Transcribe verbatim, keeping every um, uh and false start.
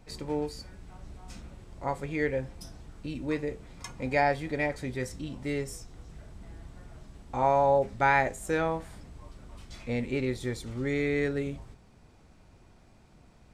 vegetables off of here to eat with it. And guys, you can actually just eat this all by itself, and it is just really